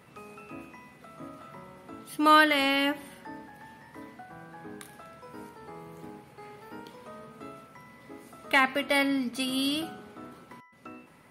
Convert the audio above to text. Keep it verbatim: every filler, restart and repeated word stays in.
small f, capital G,